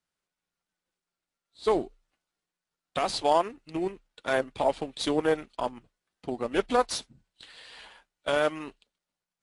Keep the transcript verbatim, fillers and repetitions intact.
So, das waren nun ein paar Funktionen am Programmierplatz. Ähm,